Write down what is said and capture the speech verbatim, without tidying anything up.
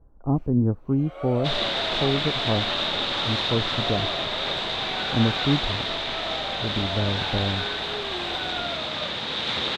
Up in your free forest, cold at heart and close to death, and the treetops will be very bare.